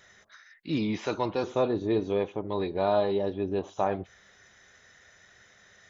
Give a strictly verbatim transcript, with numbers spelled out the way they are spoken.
E isso acontece várias vezes, ou é Family Guy, às vezes é Seinfeld,